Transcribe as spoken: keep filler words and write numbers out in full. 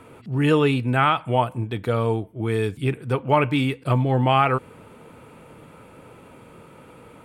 really not wanting to go with, you know, that want to be a more moderate.